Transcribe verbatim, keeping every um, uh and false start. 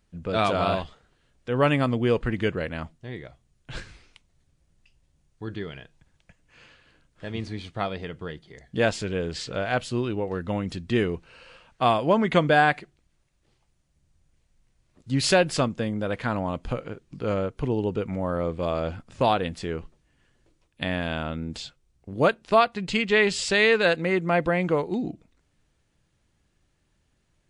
But oh, wow. uh, they're running on the wheel pretty good right now. There you go. We're doing it. That means we should probably hit a break here. Yes, it is. Uh, absolutely what we're going to do. Uh, when we come back, you said something that I kind of want to put uh, put a little bit more of uh, thought into. And what thought did T J say that made my brain go, ooh?